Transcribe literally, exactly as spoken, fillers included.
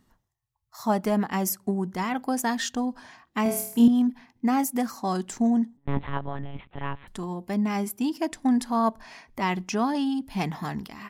خادم از او درگذشت و از بیم نزد خاتون نتوانست رفت و به نزدیک طونتاب در جایی پنهان گشت.